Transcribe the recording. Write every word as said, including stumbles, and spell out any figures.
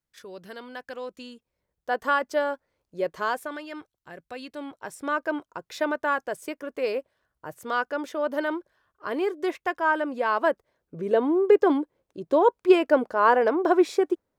शोधनं न करोति, तथा च यथासमयम् अर्पयितुम् अस्माकम् अक्षमता तस्य कृते अस्माकं शोधनं अनिर्दिष्टकालं यावत् विलम्बितुम् इतोऽप्येकं कारणं भविष्यति।